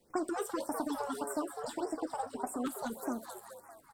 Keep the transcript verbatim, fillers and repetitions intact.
Cuanto más fuerza se da en la facción, mejor ejecuta el equipo son más eficientes.